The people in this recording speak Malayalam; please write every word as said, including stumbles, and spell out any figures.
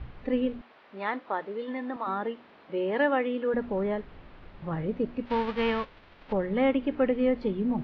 രാത്രിയിൽ ഞാൻ പതിവിൽ നിന്ന് മാറി വേറെ വഴിയിലൂടെ പോയാൽ വഴി തെറ്റിപ്പോവുകയോ കൊള്ളയടിക്കപ്പെടുകയോ ചെയ്യുമോ?